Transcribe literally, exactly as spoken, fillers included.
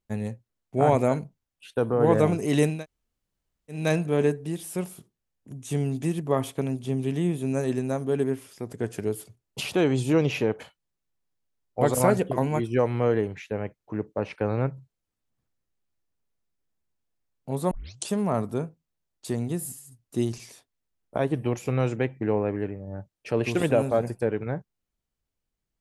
Yani bu Aynen. adam İşte bu böyle adamın yani. elinden elinden böyle bir sırf cim bir başkanın cimriliği yüzünden elinden böyle bir fırsatı kaçırıyorsun. İşte vizyon işi hep. O Bak sadece zamanki almak vizyon böyleymiş demek kulüp başkanının. o zaman kim vardı? Cengiz değil. Belki Dursun Özbek bile olabilir yine ya. Çalıştı mıydı Dursun daha Özbek. Fatih Terim'le?